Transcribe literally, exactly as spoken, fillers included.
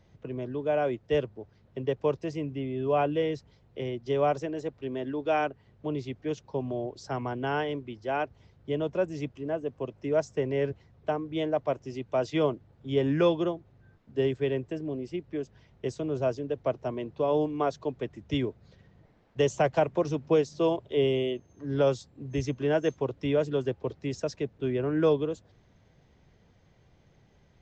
primer lugar a Viterbo. En deportes individuales, eh, llevarse en ese primer lugar municipios como Samaná en billar, y en otras disciplinas deportivas tener también la participación y el logro de diferentes municipios. Eso nos hace un departamento aún más competitivo. Destacar, por supuesto, eh, las disciplinas deportivas y los deportistas que tuvieron logros